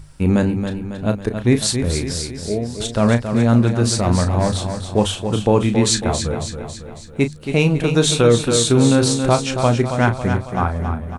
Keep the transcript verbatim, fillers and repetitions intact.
At the cliff's base, almost directly under the summer house, was the body discovered. It came to the surface soon as touched by the grappling iron.